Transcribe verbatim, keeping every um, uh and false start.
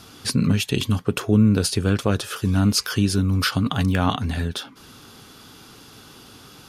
Abschließend möchte ich noch betonen, dass die weltweite Finanzkrise nun schon ein Jahr anhält.